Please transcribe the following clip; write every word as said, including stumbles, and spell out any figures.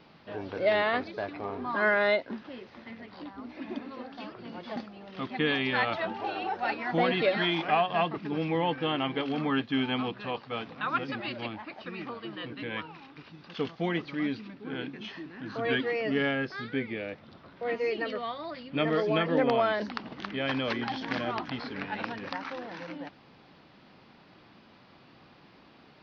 Yeah. Back on. All right. Okay. Uh, forty-three. I'll, I'll. When we're all done, I've got one more to do. Then we'll talk about. I want somebody to picture me holding that big one. So forty-three is. Uh, is the big. Is yeah, this is a big guy. forty-three is number. Number one. Number, number one. one. Yeah, I know. You just want to have a piece of me.